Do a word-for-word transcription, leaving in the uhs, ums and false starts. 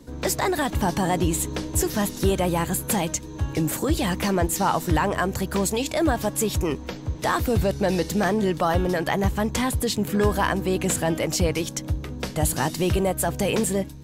ist ein Radfahrparadies zu fast jeder Jahreszeit. Im Frühjahr kann man zwar auf Langarmtrikots nicht immer verzichten, dafür wird man mit Mandelbäumen und einer fantastischen Flora am Wegesrand entschädigt. Das Radwegenetz auf der Insel